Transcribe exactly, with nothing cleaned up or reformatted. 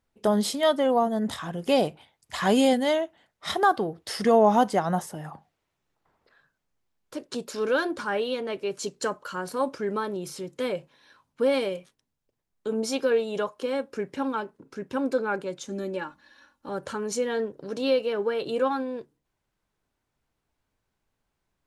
있던 시녀들과는 다르게 다이앤을 하나도 두려워하지 않았어요. 특히 둘은 다이앤에게 직접 가서 불만이 있을 때 왜 음식을 이렇게 불평하, 불평등하게 주느냐? 어, 당신은 우리에게 왜 이런